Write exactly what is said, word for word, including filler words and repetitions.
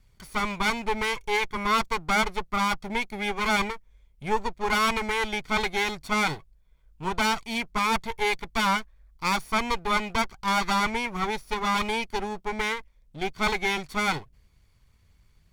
संबंध में एकमात्र दर्ज प्राथमिक विवरण युग पुराण में लिखल गेल छल, मुदा ई पाठ एकटा आसन्न द्वंद्वक आगामी भविष्यवाणीक रूपमे लिखल गेल छल।